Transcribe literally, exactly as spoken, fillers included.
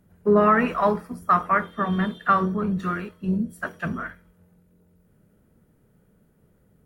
Lawrie also suffered from an elbow injury in September.